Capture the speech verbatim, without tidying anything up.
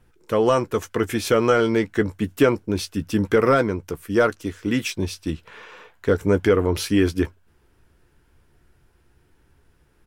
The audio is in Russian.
талантов, профессиональной компетентности, темпераментов, ярких личностей, как на первом съезде.